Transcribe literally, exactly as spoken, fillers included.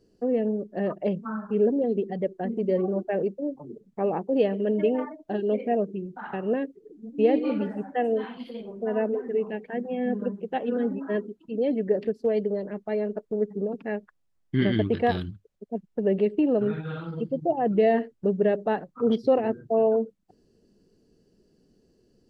Oh yang eh, eh film yang diadaptasi dari novel itu kalau aku ya mending eh, novel sih karena dia lebih detail cara menceritakannya terus kita imajinasinya juga sesuai dengan apa yang tertulis di novel. Nah Mm-mm, ketika betul. sebagai film itu tuh ada beberapa unsur atau